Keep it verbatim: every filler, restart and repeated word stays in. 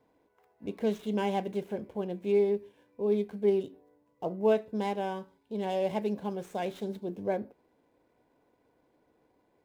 because you may have a different point of view, or you could be a work matter, you know, having conversations with rem-